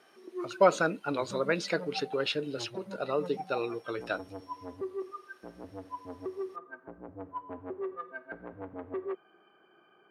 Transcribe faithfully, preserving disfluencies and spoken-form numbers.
Es basen en els elements que constitueixen l'escut heràldic de la localitat.